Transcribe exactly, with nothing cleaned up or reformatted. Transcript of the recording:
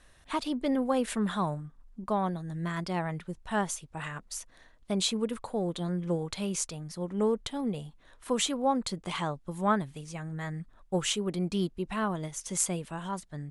Had he been away from home, gone on the mad errand with Percy perhaps, then she would have called on Lord Hastings or Lord Tony, for she wanted the help of one of these young men, or she would indeed be powerless to save her husband.